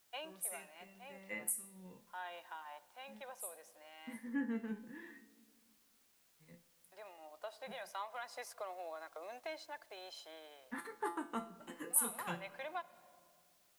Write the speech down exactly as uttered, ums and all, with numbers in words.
天気はね、天気は、そう。はいはい。天気はそうですね。ね。でも私的にはサンフランシスコの方がなんか運転しなくていいし、まあそうか。まあね、車、